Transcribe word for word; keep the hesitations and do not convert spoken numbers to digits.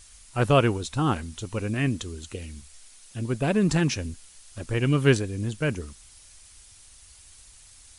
I thought it was time to put an end to his game, and with that intention I paid him a visit in his bedroom.